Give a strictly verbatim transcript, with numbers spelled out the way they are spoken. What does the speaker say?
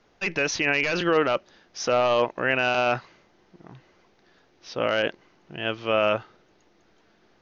like this. You know, you guys are grown up, so we're gonna. It's all right. We have uh,